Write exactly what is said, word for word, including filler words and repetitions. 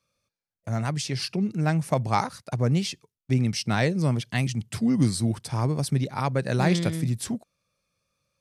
Und dann habe ich hier stundenlang verbracht, aber nicht wegen dem Schneiden, sondern weil ich eigentlich ein Tool gesucht habe, was mir die Arbeit erleichtert mhm. für die Zukunft.